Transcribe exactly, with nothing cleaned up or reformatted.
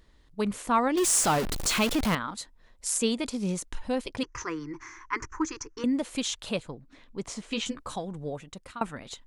When thoroughly soaked, take it out, see that it is perfectly clean, and put it in the fish kettle with sufficient cold water to cover it.